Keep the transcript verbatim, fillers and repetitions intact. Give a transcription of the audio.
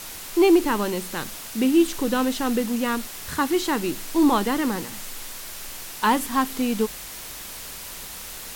نمی توانستم به هیچ کدامشان بگویم خفه شوید، او مادر من است. از هفته دو